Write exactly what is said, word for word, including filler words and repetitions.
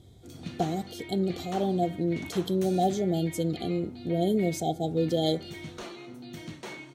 back in the pattern of taking your measurements and, and weighing yourself every day.